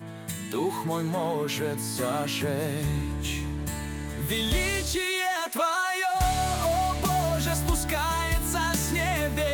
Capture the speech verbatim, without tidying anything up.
дух мой может зажечь. Величие Твое, о Боже, спускается с небес.